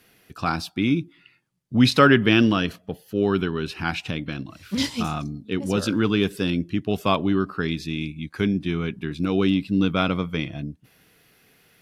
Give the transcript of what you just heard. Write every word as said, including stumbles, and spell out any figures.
Class B. We started van life before there was hashtag van life. Um, it wasn't really a thing. People thought we were crazy. You couldn't do it. There's no way you can live out of a van.